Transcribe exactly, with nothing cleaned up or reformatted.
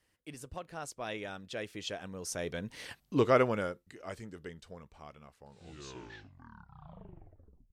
It is a podcast by um, Jay Fisher and Will Sabin. Look, I don't want to... I think they've been torn apart enough on all yeah. social media.